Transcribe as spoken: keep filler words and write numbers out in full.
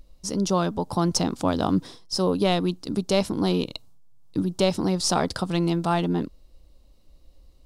enjoyable content for them. So yeah, we we definitely we definitely have started covering the environment.